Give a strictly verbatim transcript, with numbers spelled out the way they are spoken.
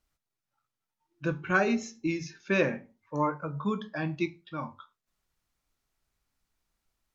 The price is fair for a good antique clock.